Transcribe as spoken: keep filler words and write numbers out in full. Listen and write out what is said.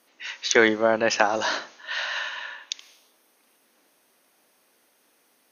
就一半那啥了。